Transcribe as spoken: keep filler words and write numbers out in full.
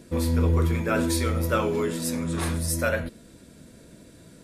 pela oportunidade que o Senhor nos dá hoje, Senhor Jesus, de estar aqui.